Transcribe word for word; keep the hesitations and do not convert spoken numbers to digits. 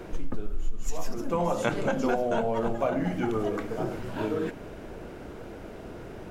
Ce soir, le temps à ceux qui ne l'ont pas lu de, de